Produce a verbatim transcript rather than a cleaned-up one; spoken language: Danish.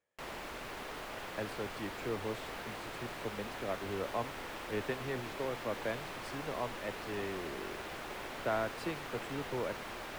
altså direktør hos Institut for Menneskerettigheder, om øh, den her historie fra Berlingske Tidende om, at øh, der er ting, der tyder på, at